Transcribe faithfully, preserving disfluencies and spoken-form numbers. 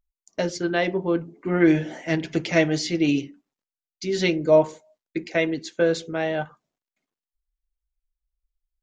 As the neighborhood grew and became a city, Dizengoff became its first mayor.